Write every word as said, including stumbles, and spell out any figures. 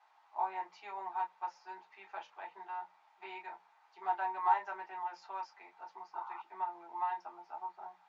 Orientierung hat, was sind vielversprechende Wege, die man dann gemeinsam mit den Ressorts geht. Das muss natürlich immer eine gemeinsame Sache sein.